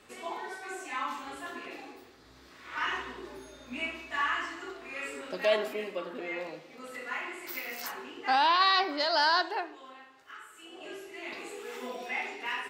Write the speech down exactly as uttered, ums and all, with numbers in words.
Ponto especial de lançamento. Para tudo. Metade do preço do Tô caindo no fundo, bota aqui minha mão. E você vai receber essa linda... Ai, gelada! Assim, e os cremes com frete grátis.